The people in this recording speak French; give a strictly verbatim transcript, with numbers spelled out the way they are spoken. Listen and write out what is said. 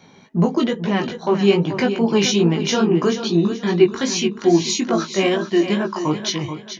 Beaucoup de plaintes proviennent du capo régime John Gotti, un des principaux supporters de Della Croce.